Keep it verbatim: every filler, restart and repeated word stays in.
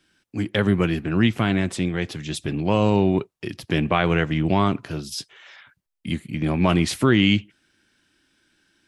we everybody's been refinancing. Rates have just been low. It's been buy whatever you want because you you know money's free.